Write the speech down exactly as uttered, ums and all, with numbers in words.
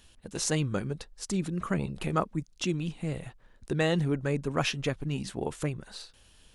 At the same moment, Stephen Crane came up with Jimmy Hare, the man who had made the Russian-Japanese War famous.